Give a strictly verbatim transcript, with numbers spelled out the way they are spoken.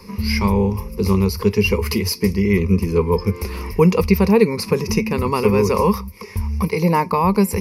schaue besonders kritisch auf die S P D in dieser Woche. Und auf die Verteidigungspolitik ja normalerweise so auch. Und Elena Gorges,